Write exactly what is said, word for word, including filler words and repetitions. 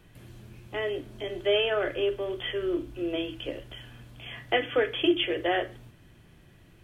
and and they are able to make it. And for a teacher, that